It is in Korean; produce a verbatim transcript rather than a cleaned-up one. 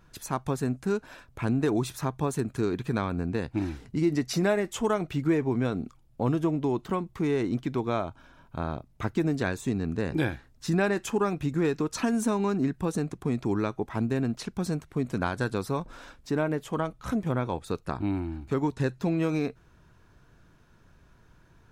십사 퍼센트, 반대 오십사 퍼센트 이렇게 나왔는데 음. 이게 이제 지난해 초랑 비교해 보면 어느 정도 트럼프의 인기도가 아, 바뀌었는지 알 수 있는데 네. 지난해 초랑 비교해도 찬성은 일 퍼센트 포인트 올랐고 반대는 칠 퍼센트 포인트 낮아져서 지난해 초랑 큰 변화가 없었다. 음. 결국 대통령이